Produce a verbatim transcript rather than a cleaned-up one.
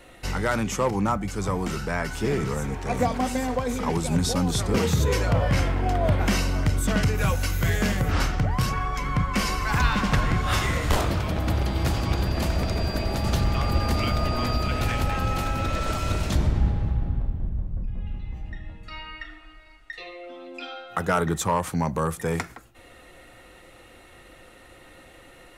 I got in trouble not because I was a bad kid or anything. I got my man right here. I was misunderstood. Turn it up, man. I got a guitar for my birthday.